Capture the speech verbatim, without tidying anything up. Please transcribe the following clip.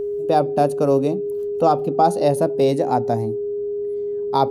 पे आप टच करोगे तो आपके पास ऐसा पेज आता है।